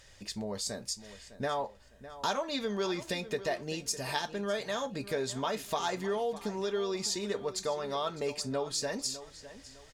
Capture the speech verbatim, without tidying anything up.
makes more sense. Now, I don't even really think that that needs to happen right now, because my five-year-old can literally see that what's going on makes no sense.